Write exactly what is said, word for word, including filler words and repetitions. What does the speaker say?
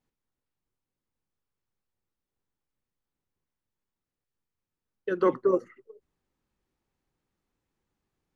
Ya doktor.